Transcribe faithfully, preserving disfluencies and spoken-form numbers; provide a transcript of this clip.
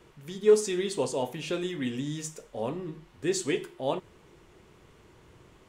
video series was officially released on this week on